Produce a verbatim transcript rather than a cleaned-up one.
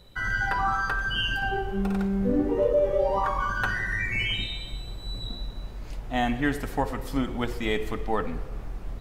And here's the four-foot flute with the eight-foot Borden.